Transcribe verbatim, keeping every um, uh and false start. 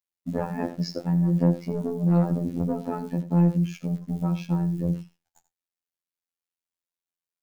Daher ist eine Datierung nach dem Übergang der beiden Stufen wahrscheinlich.